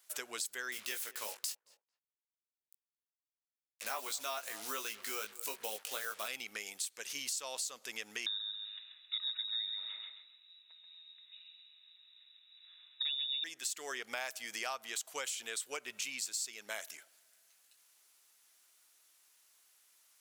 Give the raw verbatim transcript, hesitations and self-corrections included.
that was very difficult. And I was not a really good football player by any means, but he saw something in me. Read the story of Matthew. The obvious question is, what did Jesus see in Matthew?